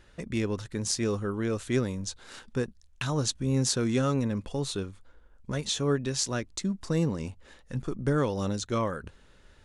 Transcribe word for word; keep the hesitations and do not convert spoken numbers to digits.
might be able to conceal her real feelings, but Alice, being so young and impulsive, might show her dislike too plainly and put Beryl on his guard.